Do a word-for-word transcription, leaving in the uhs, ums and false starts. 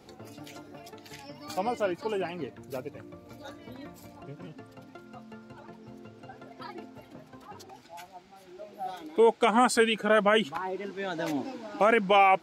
कमल sir इसको ले जाएंगे जाते टाइम। तो कहाँ से दिख रहा है भाई? अरे बाप